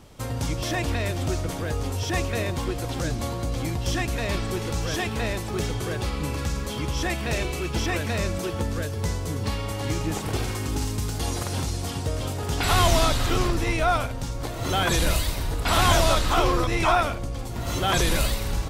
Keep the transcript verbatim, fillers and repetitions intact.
You shake hands with the president. Shake hands with the president. You shake hands with the president. Shake hands with the president. You shake hands with the shake hands with the president. You just power to the earth. Light it up. Power to the earth. Light it up.